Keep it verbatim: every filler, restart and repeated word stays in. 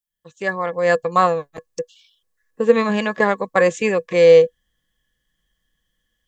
pastillas o algo ya tomado. Entonces me imagino que es algo parecido, que